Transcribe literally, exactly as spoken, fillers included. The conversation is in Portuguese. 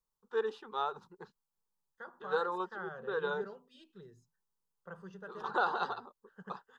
Superestimado. Capaz, Fizeram outro muito cara. Ele melhor. virou um picles pra fugir da terapia.